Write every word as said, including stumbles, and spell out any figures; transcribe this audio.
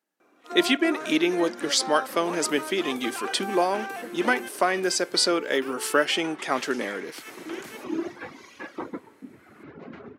If you've been eating what your smartphone has been feeding you for too long, you might find this episode a refreshing counter-narrative.